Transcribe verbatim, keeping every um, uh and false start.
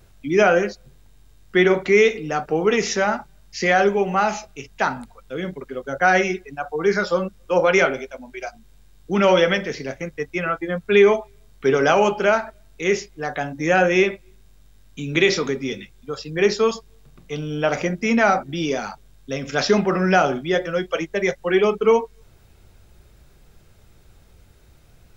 actividades, pero que la pobreza sea algo más estanco, ¿está bien? Porque lo que acá hay en la pobreza son dos variables que estamos mirando. Uno, obviamente, si la gente tiene o no tiene empleo, pero la otra es la cantidad de ingresos que tiene. Los ingresos en la Argentina, vía la inflación por un lado y vía que no hay paritarias por el otro,